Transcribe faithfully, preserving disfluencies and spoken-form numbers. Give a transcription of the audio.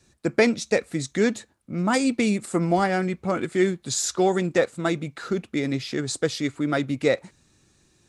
The bench depth is good. Maybe from my only point of view, the scoring depth maybe could be an issue, especially if we maybe get